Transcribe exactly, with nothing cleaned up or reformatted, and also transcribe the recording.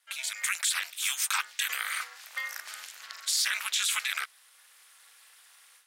cookies and drinks, and you've got dinner. Sandwiches for dinner.